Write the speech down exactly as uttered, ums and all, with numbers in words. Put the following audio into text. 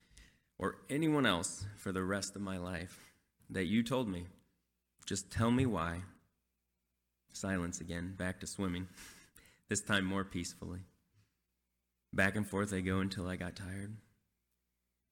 or anyone else for the rest of my life that you told me. Just tell me why. Silence again, back to swimming, this time more peacefully. Back and forth I go until I got tired.